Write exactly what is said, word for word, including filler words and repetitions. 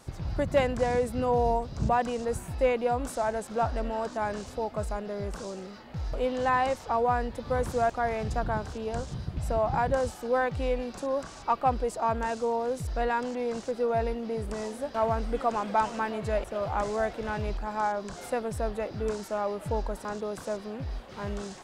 Pretend there is nobody in the stadium, so I just block them out and focus on the race only. In life, I want to pursue a career in track and field, so I just working to accomplish all my goals. Well, I'm doing pretty well in business. I want to become a bank manager, so I'm working on it. I have seven subjects doing, so I will focus on those seven and